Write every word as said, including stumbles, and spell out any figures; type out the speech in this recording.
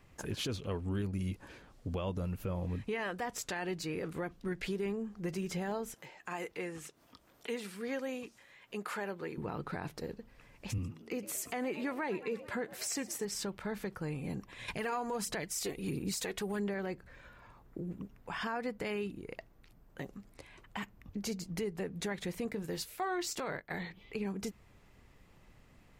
it's just a really well done film. Yeah, that strategy of rep- repeating the details I, is is really incredibly well crafted. It, mm. It's and it, you're right. It per- suits this so perfectly, and it almost starts to you, you start to wonder like, how did they? Like, did did the director think of this first, or, or you know did?